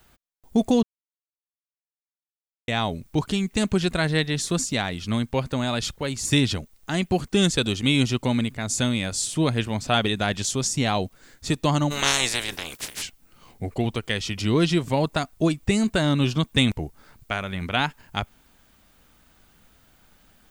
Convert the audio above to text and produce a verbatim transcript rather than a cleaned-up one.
O Couto é real, porque em tempos de tragédias sociais, não importam elas quais sejam, a importância dos meios de comunicação e a sua responsabilidade social se tornam mais evidentes. O CoutoCast de hoje volta oitenta anos no tempo, para lembrar a